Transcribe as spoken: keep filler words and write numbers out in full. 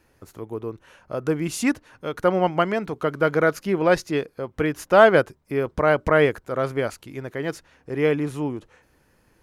две тысячи девятнадцатого года он довисит к тому моменту, когда городские власти представят проект развязки и, наконец, реализуют.